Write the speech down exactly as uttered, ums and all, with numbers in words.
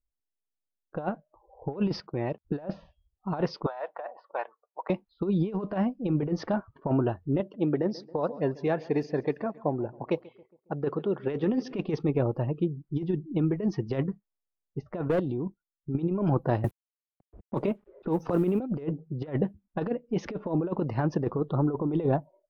का whole square plus are square का square root. Okay, सो ये होता है इम्पीडेंस का formula, net impedance for LCR series circuit का फॉर्मूला। ओके, अब देखो तो रेजोनेंस के केस में क्या होता है कि ये जो इम्पीडेंस है जेड, इसका वैल्यू मिनिमम होता है। ओके, तो फॉर मिनिमम जेड, अगर इसके फॉर्मूला को ध्यान से देखो तो हम लोग को मिलेगा